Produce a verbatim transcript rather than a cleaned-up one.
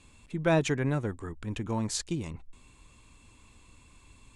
He badgered another group into going skiing.